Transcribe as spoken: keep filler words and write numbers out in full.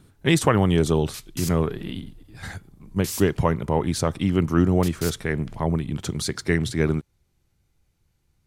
And he's twenty-one years old. You know, he makes a great point about Isak. Even Bruno, when he first came, how many, you know, it took him six games to get in.